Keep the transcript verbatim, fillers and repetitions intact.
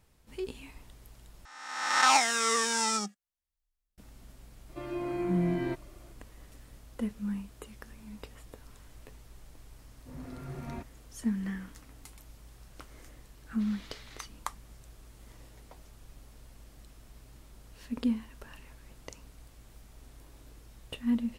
the ear. Mm. That might tickle you just a little bit. So now, I want you to forget about everything. Try to